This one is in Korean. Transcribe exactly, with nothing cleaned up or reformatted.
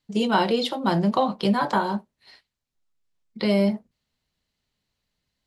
네 말이 좀 맞는 것 같긴 하다. 그래.